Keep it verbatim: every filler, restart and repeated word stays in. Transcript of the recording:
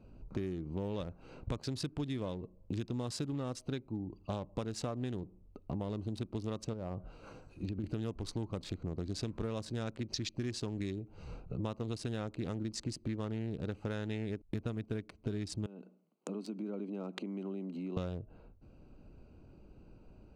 Ty vole. Pak jsem se podíval, že to má sedmnáct tracků a padesát minut a málem jsem se pozvracel já, že bych to měl poslouchat všechno. Takže jsem projel asi nějaký tři čtyři songy, má tam zase nějaký anglicky zpívaný refrény, je, je tam i track, který jsme rozebírali v nějakým minulým díle.